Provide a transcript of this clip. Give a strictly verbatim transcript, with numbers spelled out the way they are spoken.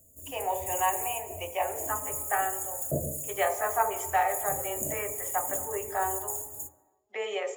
que emocionalmente ya lo está afectando, que ya esas amistades realmente te están perjudicando, ve y es